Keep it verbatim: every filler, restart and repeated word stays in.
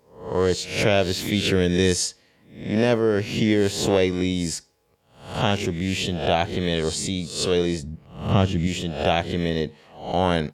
or it's Travis featuring this, you never hear Swae Lee's contribution documented or see Swae Lee's contribution documented on